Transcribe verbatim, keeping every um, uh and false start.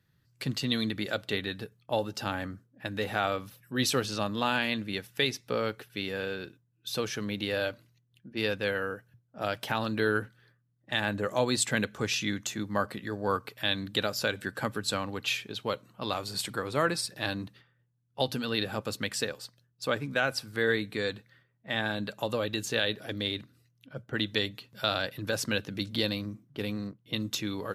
continuing to be updated all the time. And they have resources online via Facebook, via social media, via their uh, calendar. And they're always trying to push you to market your work and get outside of your comfort zone, which is what allows us to grow as artists and ultimately to help us make sales. So I think that's very good. And although I did say I, I made a pretty big uh, investment at the beginning getting into